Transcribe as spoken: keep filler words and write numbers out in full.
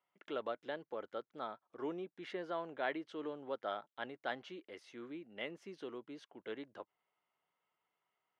क्लबांतल्यान परततना रोनी पिशें जावन गाडी चलोवन वता आनी तांची एसयूव्ही नॅन्सी चलोवपी स्कूटरीक धप